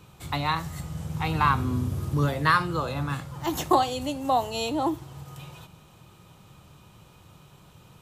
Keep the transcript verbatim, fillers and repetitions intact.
Anh á, anh làm mười năm rồi em ạ. Anh có ý định bỏ nghề không?